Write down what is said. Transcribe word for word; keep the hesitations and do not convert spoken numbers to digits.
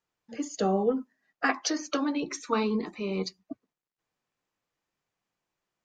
"Pistole", actress Dominique Swain appeared.